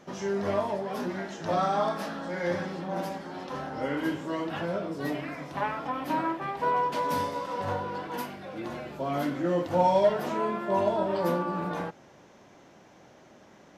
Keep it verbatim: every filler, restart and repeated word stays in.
But you know each cloud contains one lady from heaven. You'll find your fortune fall